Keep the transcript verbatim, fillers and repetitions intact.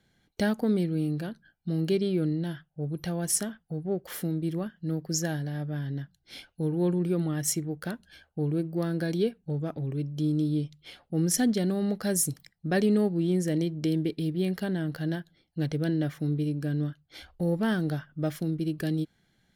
Taakomerwenga mu ngeri yonna obutawasa oba okufumbirwa n'okuzaala abaana, olw'olulyo mwasibuka, olw'eggwanga lye oba olw'eddiini ye. Omusajja n'omukazi balina obuyinza n'eddembe ebyenkanankana nga tebannafumbiriganwa oba nga bafumbiriganira.